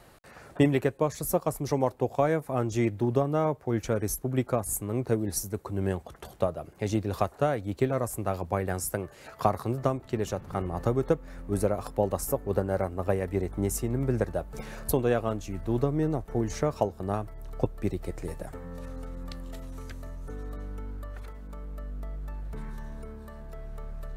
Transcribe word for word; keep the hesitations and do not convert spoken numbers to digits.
Мемлекет басшысы Қасым-Жомарт Тоқаев Анджей Дуданы Польша Республикасының тәуелсіздік күнімен құттықтады. Жеделхатта екі ел арасындағы байланыстың қарқынды дамып келе жатқанын атап өтіп, өзара ықпалдастық одан әрі нығая беретініне сенім білдірді. Сондай-ақ Анджей Дуда мен Польша халқына құт береке тіледі.